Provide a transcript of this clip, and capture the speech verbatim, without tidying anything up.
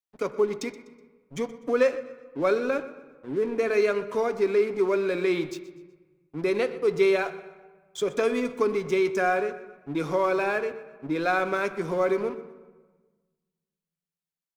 ka politique juɓɓule walla windere yankooje leydi walla leydi nde neɗɗo jeya so tawi ko ndi jeytaare ndi hoolaare ndi laamaaki hoore mum